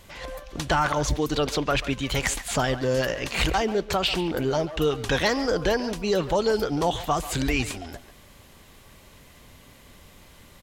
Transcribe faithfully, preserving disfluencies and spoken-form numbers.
Daraus wurde dann zum Beispiel die Textzeile "Kleine Taschenlampe, brenn, denn wir wollen noch was lesen".